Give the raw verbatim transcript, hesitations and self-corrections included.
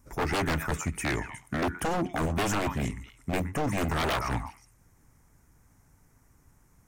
projet d'infrastructure. Le tout en deux ans et demi. Mais d'où viendra l'argent?